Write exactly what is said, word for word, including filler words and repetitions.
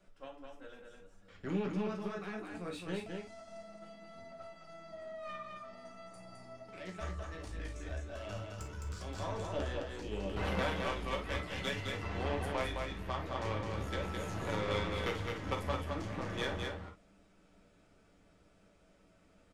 Junge, du hast so ein verschreckt. Komm raus da jetzt hier. Ja, läuft jetzt schlecht, schlecht. Oh, bei den Fang, aber das ist jetzt, jetzt, äh, das war zwanzig von mir, ja.